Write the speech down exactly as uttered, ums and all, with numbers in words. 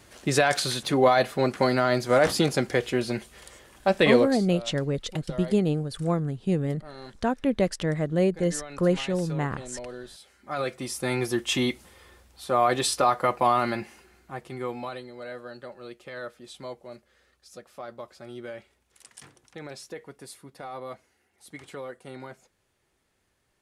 These axles are too wide for one point nines, but I've seen some pictures and I think Over it looks... Over in nature, uh, which at the beginning was warmly humid, um, Doctor Dexter had laid this glacial mask. I like these things, they're cheap, so I just stock up on them and I can go mudding or whatever and don't really care if you smoke one. It's like five bucks on eBay. I think I'm going to stick with this Futaba speaker controller it came with.